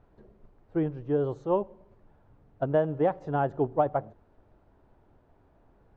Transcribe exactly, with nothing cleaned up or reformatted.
three hundred years or so, and then the actinides go right back